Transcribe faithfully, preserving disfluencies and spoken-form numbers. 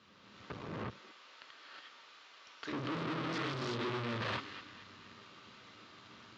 Ты